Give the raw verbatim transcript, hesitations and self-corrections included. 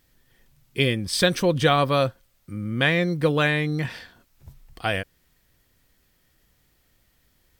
In Central Java, Mangalang, I